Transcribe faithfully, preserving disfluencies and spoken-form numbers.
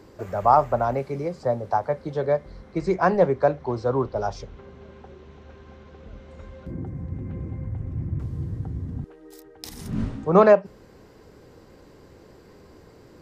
तो दबाव बनाने के लिए सैन्य ताकत की जगह किसी अन्य विकल्प को जरूर तलाशें। उन्होंने